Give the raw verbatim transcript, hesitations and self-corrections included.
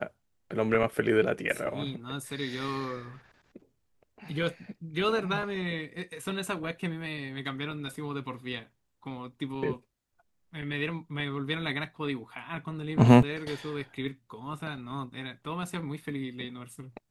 El hombre más feliz de la Tierra, Sí, weón. no, en serio, yo. Yo, yo de verdad me. eh, eh, Son esas weas que a mí me, me cambiaron así como de por vida. Como Sí. tipo. Me, me dieron, me volvieron las ganas como de dibujar cuando leí Ujú. Berserk, eso de escribir cosas, no, era, todo me hacía muy feliz leyendo Berserk.